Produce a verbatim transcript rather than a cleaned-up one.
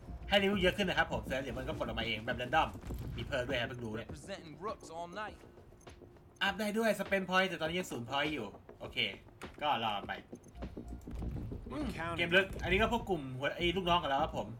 ให้เลเวลเยอะขึ้นนะครับผมเสร็จเดี๋ยวมันก็ปลดออกมาเองแบบแรนดอมมีเพิ่มด้วยครับเพิ่งรู้เลยอัพได้ด้วยสเปนพอยต์แต่ตอนนี้ยังศูนย์พอยต์อยู่โอเคก็รอไปเกมลึกอันนี้ก็พวกกลุ่มไอ้ลูกน้องของเราครับผม